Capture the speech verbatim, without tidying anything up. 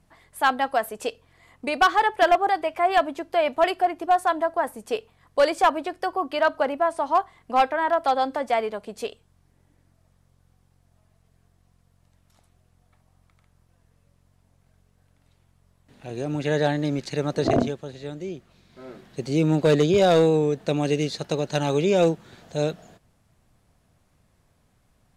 सामना को आसीचे। विवाहर प्रलोभन देखाई अभियुक्त एभली करिथिबा सामना को आसीचे। पुलिस अभियुक्त को गिरफ्त करने सह घटनार तदंत जारी रखिছে। आज्ञा मुझे जानी मिछरे मत से झील फसी से मुझे कहली कि आउ तुम जदि सत कथा ना गुजी आउ